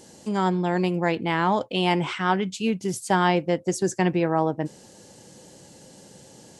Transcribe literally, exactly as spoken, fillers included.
on learning right now, and how did you decide that this was going to be a relevant